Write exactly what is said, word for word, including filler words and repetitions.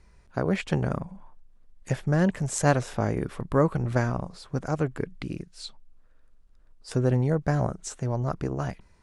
I wish to know if man can satisfy you for broken vows with other good deeds, so that in your balance they will not be light.